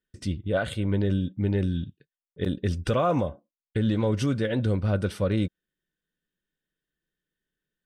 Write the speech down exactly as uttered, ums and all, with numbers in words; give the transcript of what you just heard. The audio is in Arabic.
يا أخي من ال من ال ال الدراما اللي موجودة عندهم بهذا الفريق.